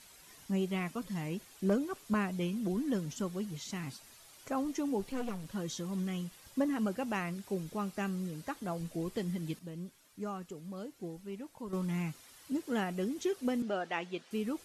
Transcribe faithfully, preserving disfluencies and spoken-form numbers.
Ngoài ra có thể lớn gấp ba đến bốn lần so với dịch SARS. Trong chuyên mục Theo dòng thời sự hôm nay, Minh Hà mời các bạn cùng quan tâm những tác động của tình hình dịch bệnh do chủng mới của virus corona, nhất là đứng trước bên bờ đại dịch virus